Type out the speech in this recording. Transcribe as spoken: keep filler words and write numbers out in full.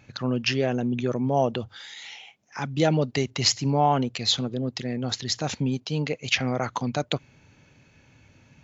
tecnologia nel miglior modo. Abbiamo dei testimoni che sono venuti nei nostri staff meeting e ci hanno raccontato